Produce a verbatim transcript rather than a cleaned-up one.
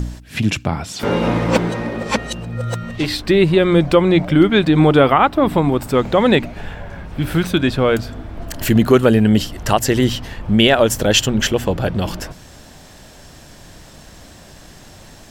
Viel Spaß. Ich stehe hier mit Dominik Glöbel, dem Moderator vom Woodstock. Dominik, wie fühlst du dich heute? Ich fühle mich gut, weil ich nämlich tatsächlich mehr als drei Stunden geschlafen habe heute Nacht.